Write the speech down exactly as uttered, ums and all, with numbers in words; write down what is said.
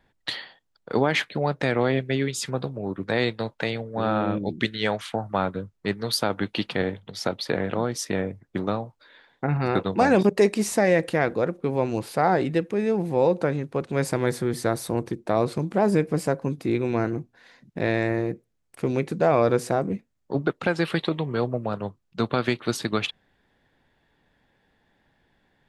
Eu acho que um anti-herói é meio em cima do muro, né? Ele não tem uma Hum, opinião formada. Ele não sabe o que quer, não sabe se é herói, se é vilão e aham. tudo Mano, eu mais. vou ter que sair aqui agora porque eu vou almoçar e depois eu volto. A gente pode conversar mais sobre esse assunto e tal. Foi um prazer conversar contigo, mano. É, foi muito da hora, sabe? O prazer foi todo meu, meu mano. Deu pra ver que você gosta